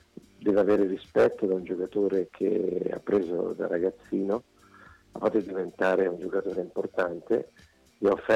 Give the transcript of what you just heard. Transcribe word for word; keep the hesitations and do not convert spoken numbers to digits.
deve avere rispetto da un giocatore che ha preso da ragazzino, ha fatto diventare un giocatore importante e ha offerto